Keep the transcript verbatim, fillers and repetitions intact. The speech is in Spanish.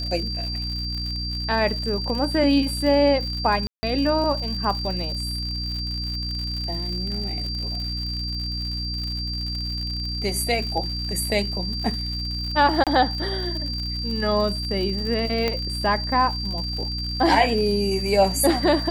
Cuéntame. A ver tú, ¿cómo se dice pañuelo en japonés? Pañuelo. Te seco, te seco. No, se dice sakamoko. Ay, Dios.